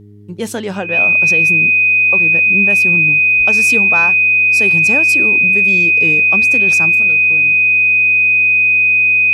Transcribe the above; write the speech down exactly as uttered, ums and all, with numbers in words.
Jeg sad lige og holdt vejret og sagde sådan, okay, hvad, hvad siger hun nu? Og så siger hun bare, så i Konservative vil vi øh, omstille samfundet på en